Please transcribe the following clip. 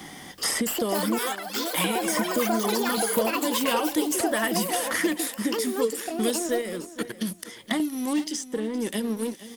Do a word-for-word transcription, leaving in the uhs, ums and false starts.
se torna é, se tornou uma forma de alta intensidade. Tipo, você... É muito estranho, é muito...